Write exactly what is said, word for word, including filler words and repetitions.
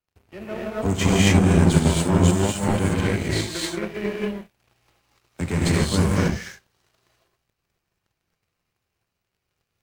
O G hands rose for decades against the flesh.